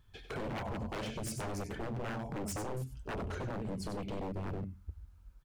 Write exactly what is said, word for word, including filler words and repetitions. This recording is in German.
Können auch noch beispielsweise Knoblauch und Senf oder Kümmel hinzugegeben werden.